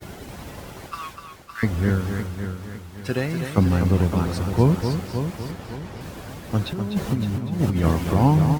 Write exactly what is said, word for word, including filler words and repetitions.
Today, from my little box of quotes, until we are wrong,